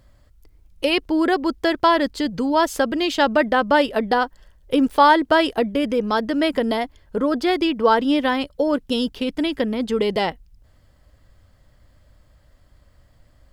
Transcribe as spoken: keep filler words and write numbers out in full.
एह् पूरब उत्तर भारत च दूआ सभनें शा बड्डा ब्हाई अड्डा, इम्फाल ब्हाई अड्डे दे माध्यमै कन्नै रोजै दी डोआरियें राहें होर केईं खेतरें कन्नै जुड़े दा ऐ।